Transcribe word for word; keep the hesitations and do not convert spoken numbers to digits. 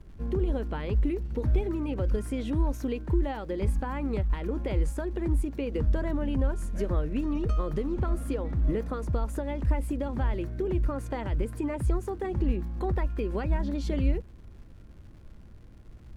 Tous les repas inclus pour terminer votre séjour sous les couleurs de l'Espagne à l'hôtel Sol Principe de Torremolinos durant huit nuits en demi-pension. Le transport Sorel-Tracy d'Orval et tous les transferts à destination sont inclus. Contactez Voyage Richelieu